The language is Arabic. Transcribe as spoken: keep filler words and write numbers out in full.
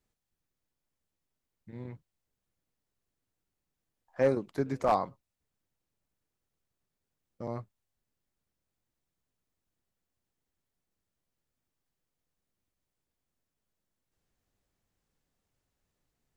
مم. حلو، بتدي طعم. اه.